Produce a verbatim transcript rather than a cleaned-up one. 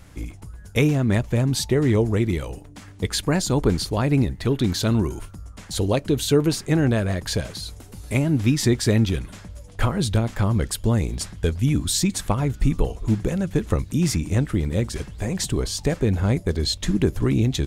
A M F M stereo radio, express open sliding and tilting sunroof, selective service internet access, and V six engine. Cars dot com explains the View seats five people who benefit from easy entry and exit thanks to a step-in height that is two to three inches